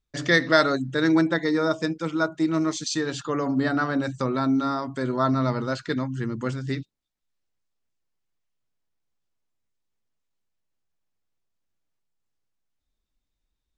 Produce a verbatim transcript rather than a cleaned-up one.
Es que, claro, ten en cuenta que yo de acentos latinos no sé si eres colombiana, venezolana, peruana, la verdad es que no, si me puedes decir.